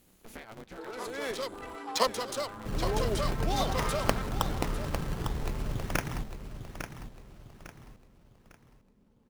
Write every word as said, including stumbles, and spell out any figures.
참, 참, 참, 참, 참, 참, 참, 참.